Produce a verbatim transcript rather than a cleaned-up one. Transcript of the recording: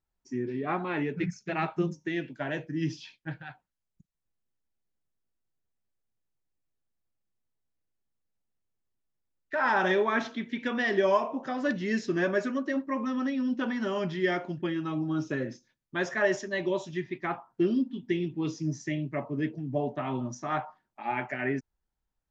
E a Maria tem que esperar tanto tempo, cara, é triste. Cara, eu acho que fica melhor por causa disso, né? Mas eu não tenho problema nenhum também não de ir acompanhando algumas séries. Mas, cara, esse negócio de ficar tanto tempo assim sem para poder voltar a lançar, ah, cara,